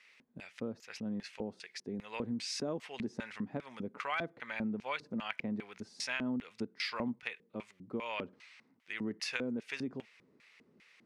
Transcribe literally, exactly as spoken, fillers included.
Uh, First Thessalonians four sixteen, the Lord himself will descend from heaven with a cry of command, the voice of an archangel, with the sound of the trumpet of God. The return, the physical